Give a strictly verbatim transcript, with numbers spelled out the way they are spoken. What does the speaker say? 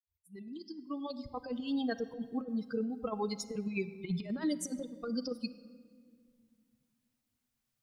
Знаменитую игру многих поколений на таком уровне в Крыму проводит впервые. Региональный центр по подготовке